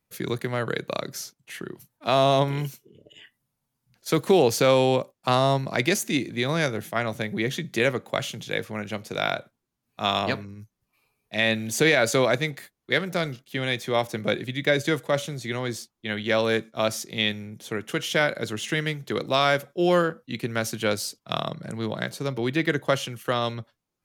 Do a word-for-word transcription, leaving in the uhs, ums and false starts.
If you look at my raid logs, true. Um, so cool. So um, I guess the the only other final thing, we actually did have a question today. If we want to jump to that. Um, yep. And so yeah, so I think we haven't done Q and A too often, but if you guys do have questions, you can always you know yell at us in sort of Twitch chat as we're streaming, do it live, or you can message us um, and we will answer them. But we did get a question from